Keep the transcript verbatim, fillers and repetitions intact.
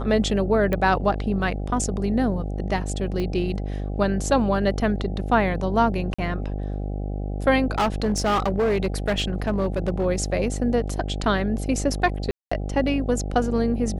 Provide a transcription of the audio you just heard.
mention a word about what he might possibly know of the dastardly deed when someone attempted to fire the logging camp. Frank often saw a worried expression come over the boy's face, and at such times he suspected that Teddy was puzzling his